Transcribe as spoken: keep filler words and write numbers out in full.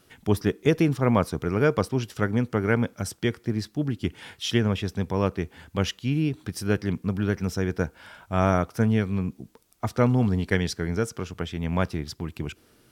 После этой информации предлагаю послушать фрагмент программы «Аспекты республики» с членом Общественной палаты Башкирии, председателем наблюдательного совета акционерной автономной некоммерческой организации, прошу прощения, матери Республики Башкирия.